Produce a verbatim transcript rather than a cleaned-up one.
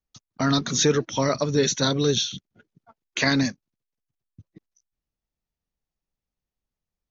are not considered part of the established canon.